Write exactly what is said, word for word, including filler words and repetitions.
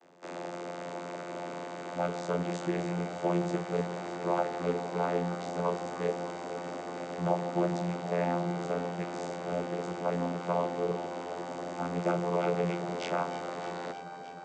As suggested pointedly, bright red flames started it, not pointing it down, so it's uh, there's a flame on the carpet, and we don't know where they need the chap.